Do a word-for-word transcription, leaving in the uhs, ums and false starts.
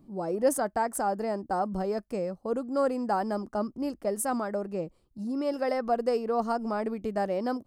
virus attacks ಆದ್ರೆ ಅಂತ ಭಯಕ್ಕೆ ಹೊರಗ್ನೋರಿಂದ ನಮ್ ಕಂಪ್ನಿಲ್ ಕೆಲ್ಸ ಮಾಡೋರ್ಗೆ ಇಮೇಲ್‌ಗಳೇ ಬರ್ದೇ ಇರೋ ಹಾಗ್ ಮಾಡ್ಬಿಟಿದಾರೆ ನಮ್